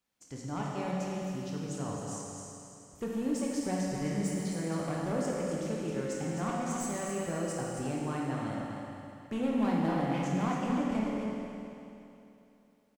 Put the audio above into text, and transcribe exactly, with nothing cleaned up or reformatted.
Does not guarantee future results. The views expressed within this material are those of the contributors and not necessarily those of B N Y Mellon. B N Y Mellon has not independently